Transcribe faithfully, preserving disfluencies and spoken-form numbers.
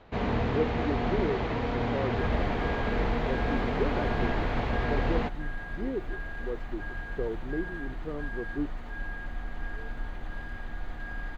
what you would do as far as what people did actually, but what you did was stupid. So maybe in terms of this